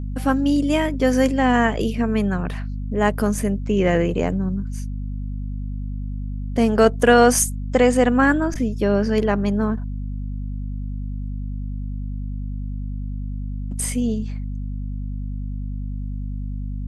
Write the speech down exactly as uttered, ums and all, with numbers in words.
Familia, yo soy la hija menor, la consentida, dirían unos. Tengo otros tres hermanos y yo soy la menor. Sí,